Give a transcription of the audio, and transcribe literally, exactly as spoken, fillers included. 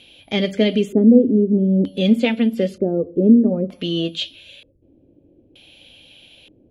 And it's going to be Sunday evening in San Francisco in North Beach.